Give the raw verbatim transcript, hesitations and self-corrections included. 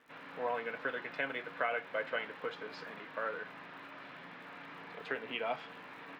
we're only going to further contaminate the product by trying to push this any farther. So I'll turn the heat off.